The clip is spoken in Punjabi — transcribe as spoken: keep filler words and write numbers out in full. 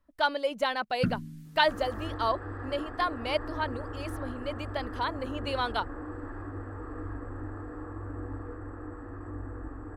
ਕੰਮ ਲਈ ਜਾਣਾ ਪਏਗਾ! ਕੱਲ੍ਹ ਜਲਦੀ ਆਓ ਨਹੀਂ ਤਾਂ ਮੈਂ ਤੁਹਾਨੂੰ ਇਸ ਮਹੀਨੇ ਦੀ ਤਨਖ਼ਾਹ ਨਹੀਂ ਦੇਵਾਂਗਾ।